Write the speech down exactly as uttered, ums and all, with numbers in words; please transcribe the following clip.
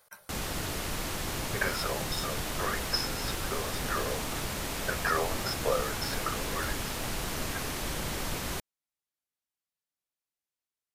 It is also Prince's first drone, a drone-inspired single release.